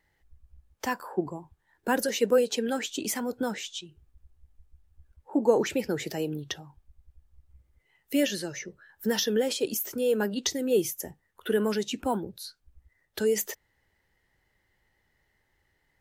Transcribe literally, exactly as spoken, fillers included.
Tak, Hugo. Bardzo się boję ciemności i samotności. Hugo uśmiechnął się tajemniczo. Wiesz, Zosiu, w naszym lesie istnieje magiczne miejsce, które może ci pomóc. To jest